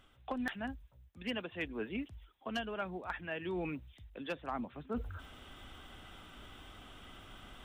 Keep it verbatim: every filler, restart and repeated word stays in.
قلنا احنا بدينا بالسيد الوزير، قلنا له راهو احنا اليوم الجلسه العامه فصلت،